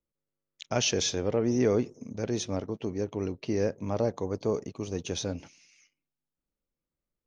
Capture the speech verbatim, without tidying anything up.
Ases zebrabide-ohi berriz margotu beharko leukie marrak hobeto ikus daitezen.